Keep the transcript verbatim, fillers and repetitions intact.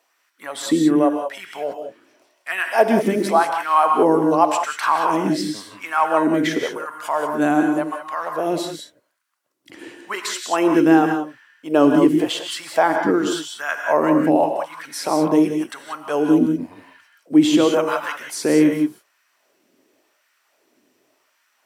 you know, senior level people. And I do things like, you know, I wore lobster ties. You know, I wanted to make sure that we were part of them, they were part of us. We explained to them, you know, the efficiency factors that are involved when you consolidate into one building. We showed them how they could save